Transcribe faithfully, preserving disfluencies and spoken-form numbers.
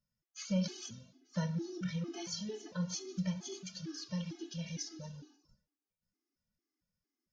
Celle-ci, femme libre et audacieuse, intimide Baptiste qui n'ose pas lui déclarer son amour.